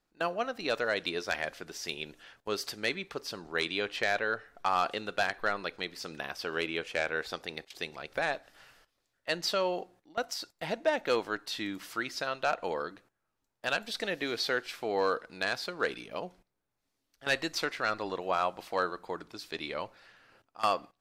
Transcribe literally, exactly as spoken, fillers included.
Now, one of the other ideas I had for the scene was to maybe put some radio chatter uh, in the background, like maybe some NASA radio chatter or something interesting like that. And so let's head back over to freesound dot org, and I'm just going to do a search for NASA radio. And I did search around a little while before I recorded this video. Um,